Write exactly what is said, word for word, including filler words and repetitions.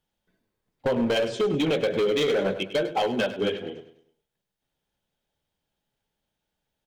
Conversión de una categoría gramatical a un adverbio.